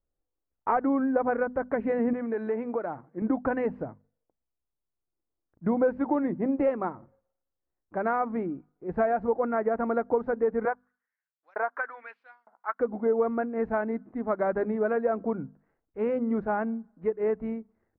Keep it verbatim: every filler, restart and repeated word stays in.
aduun lafarratti akka isheen hin himnellee hin godha, hin dukkaneessa. Duumessi kun hin deema. Kanaaf Isaayaas boqonnaa jaatama lakkoofsa saddeet irratti warra akka duumessa akka gugeewwan man'ee isaaniitti fagaatanii balali'an kun eenyu isaan jedheeti